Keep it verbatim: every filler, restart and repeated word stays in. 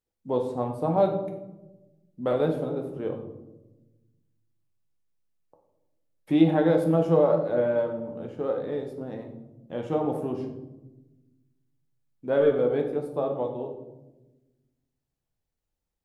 بص هنصحك، بلاش فنادق في الرياض. في حاجة اسمها شقق، آم، شقق ايه اسمها ايه، يعني شقق مفروشة. ده بيبقى بيت يا اسطى أربع دور.